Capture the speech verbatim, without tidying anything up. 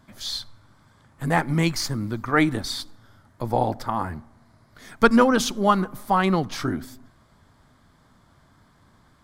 lives. And that makes him the greatest of all time. But notice one final truth.